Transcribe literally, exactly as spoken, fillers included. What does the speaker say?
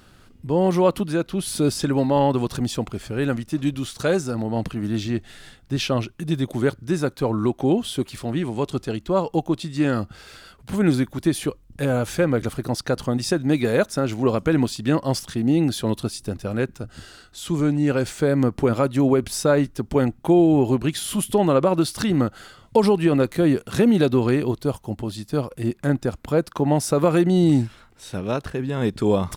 Bonjour à toutes et à tous, c'est le moment de votre émission préférée, l'invité du douze treize, un moment privilégié d'échanges et des découvertes des acteurs locaux, ceux qui font vivre votre territoire au quotidien. Vous pouvez nous écouter sur R F M avec la fréquence quatre-vingt-dix-sept mégahertz, hein, je vous le rappelle, mais aussi bien en streaming sur notre site internet souvenir f m point radio website point co, rubrique sous-ton dans la barre de stream. Aujourd'hui, on accueille Rémi Ladoré, auteur, compositeur et interprète. Comment ça va, Rémi ? Ça va très bien, et toi ?